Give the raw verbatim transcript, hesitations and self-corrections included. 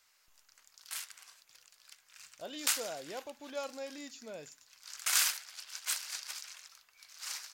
алиса я популярная личность